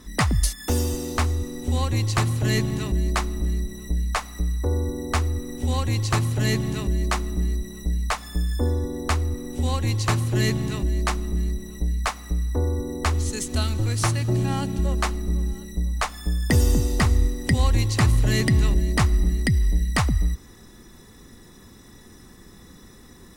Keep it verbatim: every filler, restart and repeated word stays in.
Fuori c'è freddo, fuori c'è freddo, fuori c'è freddo, sei stanco e seccato, fuori c'è freddo.